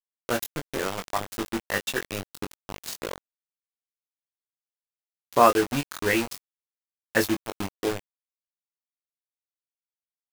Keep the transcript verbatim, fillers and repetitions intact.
but will until we enter into God's will. Father, we pray as we come before you.